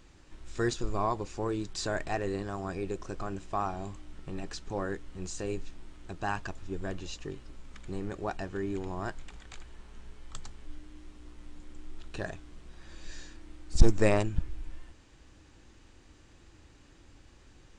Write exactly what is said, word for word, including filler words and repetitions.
First of all, before you start editing, I want you to click on the file and export and save a backup of your registry. Name it whatever you want. Okay. So then